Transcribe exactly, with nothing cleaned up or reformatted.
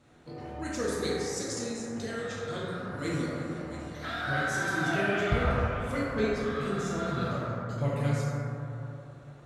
Retro Space, sixties Garage and Radio. Right, sixties Garage and Frank Bates Inside the Podcast.